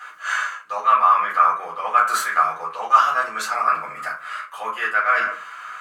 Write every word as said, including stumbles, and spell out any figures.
너가 마음을 다하고 너가 뜻을 다하고 너가 하나님을 사랑하는 겁니다. 거기에다가